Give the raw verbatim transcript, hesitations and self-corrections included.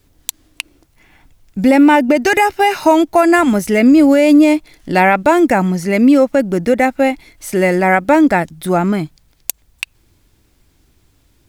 Blemagbedoɖaƒe xɔ ŋkɔ na moslemiwoe nye Larabanga Moslemiwo ƒe gbedoɖaƒe si le Larabanga dua me.